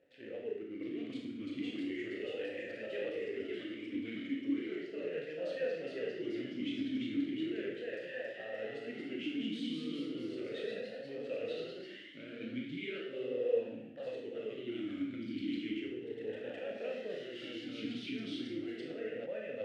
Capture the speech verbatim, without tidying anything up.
Сейчас